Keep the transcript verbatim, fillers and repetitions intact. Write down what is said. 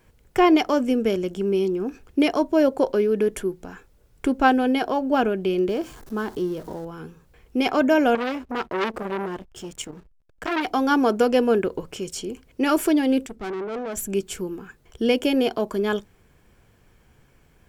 Kane odhi mbele gi menyo, ne opoyo ko oyudo Tupa. Tupano ne ogwaro dende ma iye owang'. Ne odolore ma oikore mar kecho. Kane ong'amo dhoge mondo okechi, ne ofwenyo ni Tupano nolos gi chuma. Leke ne ok nyal